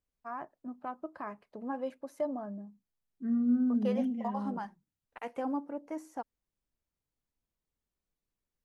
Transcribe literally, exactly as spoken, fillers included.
tá? No próprio cacto, uma vez por semana, Hum, porque ele legal. forma até uma proteção.